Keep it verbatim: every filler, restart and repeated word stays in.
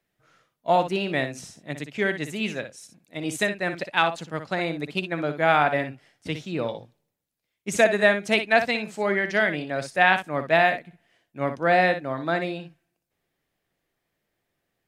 all demons and to cure diseases. And he sent them to, out to proclaim the kingdom of God and to heal. He said to them, take nothing for your journey, no staff, nor bag, nor bread, nor money,